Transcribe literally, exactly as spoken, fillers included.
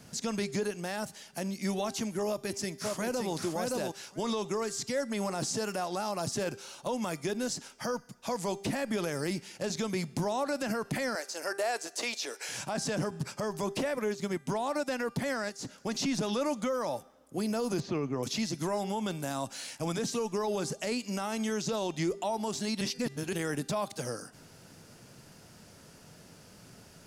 is going to be good at math, and you watch him grow up. It's incredible, it's incredible to watch that. One little girl, it scared me when I said it out loud. I said, oh my goodness, her, her vocabulary is going to be broader than her parents, and her dad's a teacher. I said her, her vocabulary is going to be broader than her parents when she's a little girl. We know this little girl. She's a grown woman now. And when this little girl was eight, nine years old, you almost need a dictionary to talk to her.